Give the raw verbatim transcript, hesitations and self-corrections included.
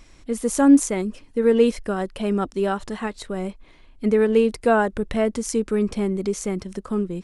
As the sun sank, the relief guard came up the after hatchway, and the relieved guard prepared to superintend the descent of the convict.